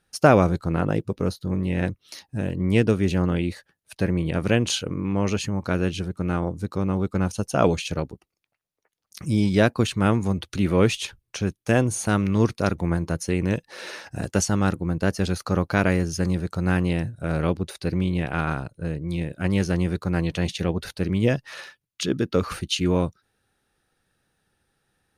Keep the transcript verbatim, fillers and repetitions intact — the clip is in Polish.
została wykonana i po prostu nie, nie dowieziono ich w terminie, a wręcz może się okazać, że wykonał, wykonał wykonawca całość robót. I jakoś mam wątpliwość, czy ten sam nurt argumentacyjny, ta sama argumentacja, że skoro kara jest za niewykonanie robót w terminie, a nie, a nie za niewykonanie części robót w terminie, czy by to chwyciło